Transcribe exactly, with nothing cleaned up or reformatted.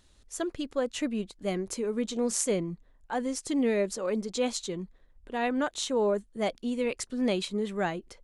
Some people attribute them to original sin, others to nerves or indigestion, but I am not sure that either explanation is right.